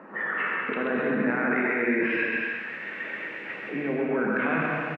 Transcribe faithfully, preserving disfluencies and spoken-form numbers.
But I think that is, you know, when we're constantly